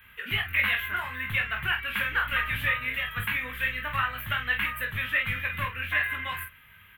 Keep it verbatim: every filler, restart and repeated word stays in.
Нет, конечно, он легенда, брат уже на протяжении лет восьми уже не давал остановиться движению, как добрый жест он мог